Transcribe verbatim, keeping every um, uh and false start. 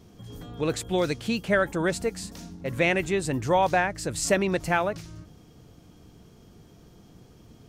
We'll explore the key characteristics, advantages, and drawbacks of semi-metallic